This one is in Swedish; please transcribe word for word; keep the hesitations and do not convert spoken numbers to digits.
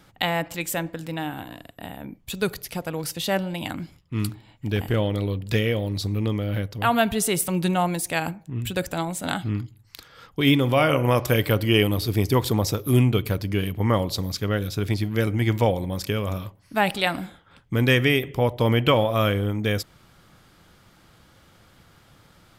Eh, till exempel dina eh, produktkatalogsförsäljningen. Mm. D P A n eller D A n som det numera heter. Va? Ja, men precis. De dynamiska mm. produktannonserna. Mm. Och inom varje av de här tre kategorierna så finns det också en massa underkategorier på mål som man ska välja. Så det finns ju väldigt mycket val man ska göra här. Verkligen. Men det vi pratar om idag är ju det